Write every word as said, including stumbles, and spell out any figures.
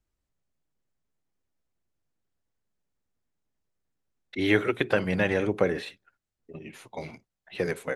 Y yo creo que también haría algo parecido, eh, fue con magia de fuego.